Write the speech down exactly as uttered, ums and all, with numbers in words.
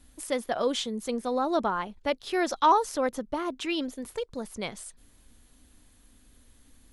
says the ocean sings a lullaby that cures all sorts of bad dreams and sleeplessness.